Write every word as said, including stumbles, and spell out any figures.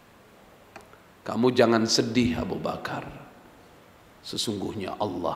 Kamu jangan sedih Abu Bakar. Sesungguhnya Allah